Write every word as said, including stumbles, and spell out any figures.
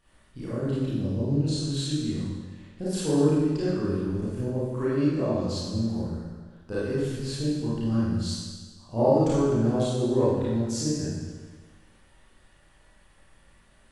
He argued in the loneliness of his studio, henceforward to be decorated with a film of gray gauze in one corner, that if his fate were blindness, all the dark canals of the world could not save him.